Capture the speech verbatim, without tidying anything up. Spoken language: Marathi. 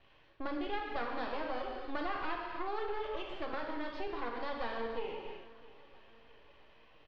मंदिरात जाऊन आल्यावर मला आत खोलवर एक समाधानाची भावना जाणवते.